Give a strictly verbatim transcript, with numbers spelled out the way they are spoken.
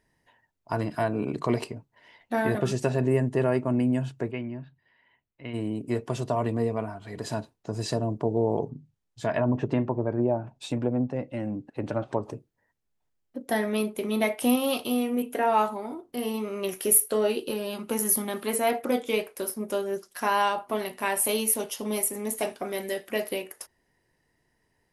al, al colegio. Y después Claro. estás el día entero ahí con niños pequeños y, y después otra hora y media para regresar. Entonces era un poco, o sea, era mucho tiempo que perdía simplemente en, en transporte. Totalmente. Mira que en mi trabajo en el que estoy, eh, pues es una empresa de proyectos, entonces cada, ponle cada seis, ocho meses me están cambiando de proyecto.